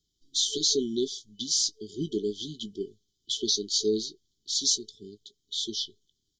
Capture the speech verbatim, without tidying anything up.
soixante-neuf BIS rue de la Ville du Bon, soixante-seize, six cent trente, Sauchet